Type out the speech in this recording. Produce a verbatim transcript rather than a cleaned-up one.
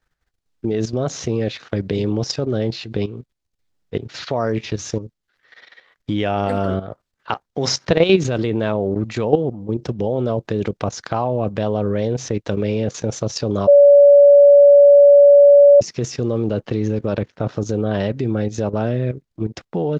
Mesmo assim, acho que foi bem emocionante, bem, bem forte, assim. E Eu, con- a, a- os três ali, né? O Joe, muito bom, né? O Pedro Pascal, a Bella Ramsey também é sensacional. Esqueci o nome da atriz agora que tá fazendo a Abby, mas ela é muito boa